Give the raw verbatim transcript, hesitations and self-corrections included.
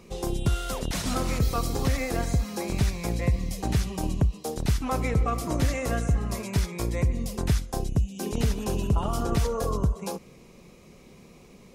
Mage papure rasme deni, mage papure rasme deni, aao